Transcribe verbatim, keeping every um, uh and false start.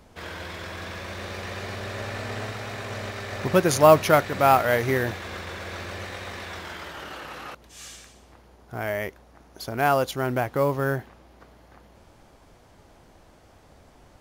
We'll put this load truck about right here. Alright, so now let's run back over.